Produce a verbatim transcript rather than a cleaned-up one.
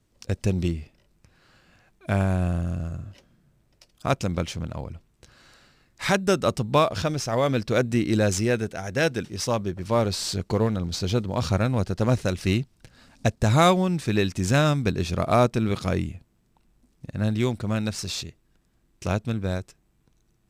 التنبيه. آه هات لنبلشوا من أوله. حدد أطباء خمس عوامل تؤدي إلى زيادة أعداد الإصابة بفيروس كورونا المستجد مؤخرا، وتتمثل في التهاون في الالتزام بالإجراءات الوقائية. يعني أنا اليوم كمان نفس الشيء، طلعت من البيت